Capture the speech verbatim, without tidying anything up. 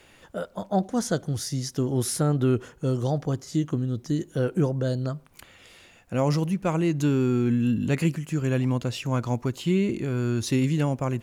Heu, en en quoi ça consiste au au sein de, heu, Grand Poitiers Communauté, heu, Urbaine? Alors aujourd'hui, parler de l'agriculture et l'alimentation à Grand Poitiers, heu, c'est évidemment parler